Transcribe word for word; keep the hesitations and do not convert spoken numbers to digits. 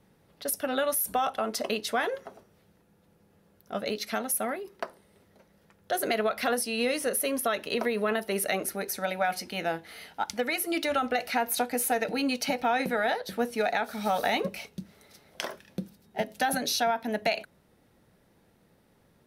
Just put a little spot onto each one, of each colour, sorry. Doesn't matter what colours you use, it seems like every one of these inks works really well together. Uh, the reason you do it on black cardstock is so that when you tap over it with your alcohol ink, it doesn't show up in the back.